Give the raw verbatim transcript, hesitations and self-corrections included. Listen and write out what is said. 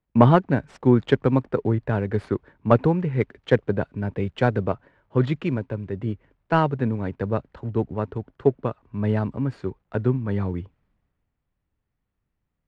ꯃꯍꯥꯛꯅ ꯁ꯭ꯀꯨꯜ ꯆꯠꯄꯃꯛꯇ ꯑꯣꯏꯇꯥꯔꯒꯁꯨ ꯃꯇꯣꯝꯗ ꯍꯦꯛ ꯆꯠꯄꯗ ꯅꯥꯇꯩ ꯆꯥꯗꯕ ꯍꯧꯖꯤꯛꯀꯤ ꯃꯇꯝꯗꯗꯤ ꯇꯥꯕꯗ ꯅꯨꯡꯉꯥꯏꯇꯕ ꯊꯧꯗꯣꯛ ꯋꯥꯊꯣꯛ ꯊꯣꯛꯄ ꯃꯌꯥꯝ ꯑꯃꯁꯨ ꯑꯗꯨꯝ ꯃꯌꯥꯎꯏ꯫